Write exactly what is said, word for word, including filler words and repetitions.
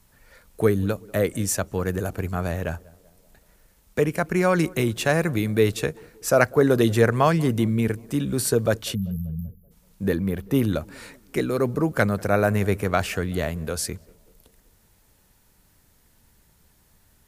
Quello è il sapore della primavera. Per i caprioli e i cervi, invece, sarà quello dei germogli di Myrtillus vaccinum, del mirtillo, che loro brucano tra la neve che va sciogliendosi.